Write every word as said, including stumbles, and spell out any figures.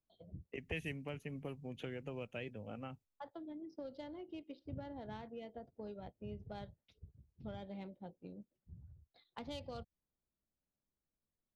इतने simple simple पूछोगे तो बता ही दूंगा ना। हाँ तो मैंने सोचा ना कि पिछली बार हरा दिया था तो कोई बात नहीं, इस बार थोड़ा रहम खाती हूँ। अच्छा एक और।